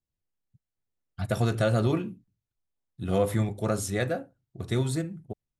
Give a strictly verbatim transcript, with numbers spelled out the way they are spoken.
هتاخد الثلاثه دول اللي هو فيهم الكرة الزيادة وتوزن